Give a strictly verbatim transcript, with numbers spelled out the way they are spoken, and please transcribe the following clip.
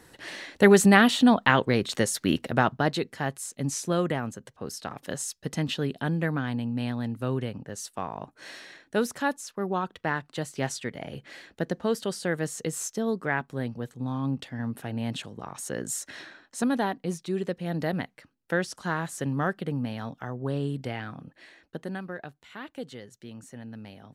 There was national outrage this week about budget cuts and slowdowns at the post office, potentially undermining mail-in voting this fall. Those cuts were walked back just yesterday, but the Postal Service is still grappling with long-term financial losses. Some of that is due to the pandemic. First class and marketing mail are way down, but the number of packages being sent in the mail